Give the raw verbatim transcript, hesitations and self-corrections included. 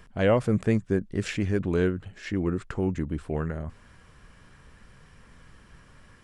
I often think that if she had lived, she would have told you before now.